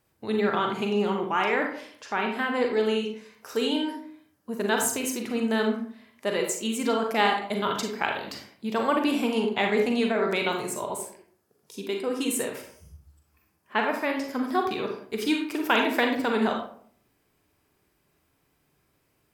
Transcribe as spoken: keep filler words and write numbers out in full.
when you're on hanging on a wire, try and have it really clean with enough space between them that it's easy to look at and not too crowded. You don't want to be hanging everything you've ever made on these walls. Keep it cohesive. Have a friend come and help you, if you can find a friend to come and help.